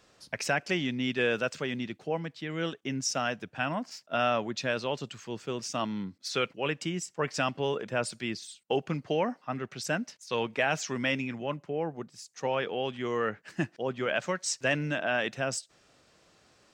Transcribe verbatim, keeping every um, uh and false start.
Exactly. You need a, that's why you need a core material inside the panels, uh, which has also to fulfill some certain qualities. For example, it has to be open pore, one hundred percent. So gas remaining in one pore would destroy all your all your efforts. Then uh, it has